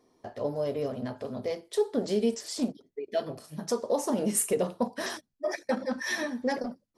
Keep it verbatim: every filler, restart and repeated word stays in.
って思えるようになったので、ちょっと自立心がついたのかな。ちょっと遅いんですけど。なんか